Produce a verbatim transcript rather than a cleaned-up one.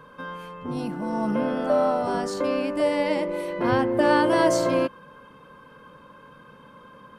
日本の足で新しい